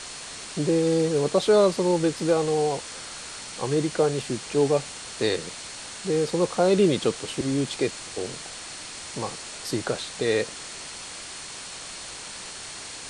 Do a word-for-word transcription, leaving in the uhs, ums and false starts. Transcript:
で、私はその別であの、アメリカに出張があって、で、その帰りにちょっと周遊チケットを、まあ、追加して、